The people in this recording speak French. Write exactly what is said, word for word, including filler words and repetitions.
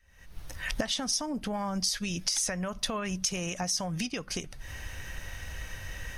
La chanson doit ensuite sa notoriété à son vidéoclip.